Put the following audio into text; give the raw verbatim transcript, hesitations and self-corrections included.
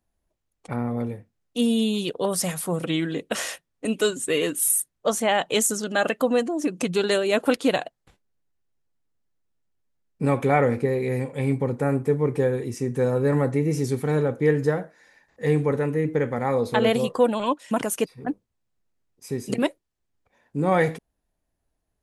Ah, vale. Y, o sea, fue horrible. Entonces, o sea, eso es una recomendación que yo le doy a cualquiera. No, claro, es que es, es importante porque y si te da dermatitis, si sufres de la piel ya, es importante ir preparado, sobre todo. Alérgico, ¿no? Marcas que... Sí, sí, sí. Dime. No, es